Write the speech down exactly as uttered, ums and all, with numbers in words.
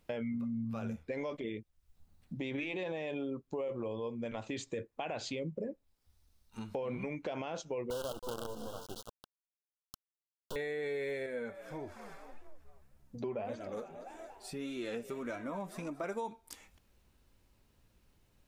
Um, vale. Tengo aquí vivir en el pueblo donde naciste para siempre uh-huh. o nunca más volver al pueblo donde naciste. Eh, uf. Dura esta. Sí, es dura, ¿no? Sin embargo,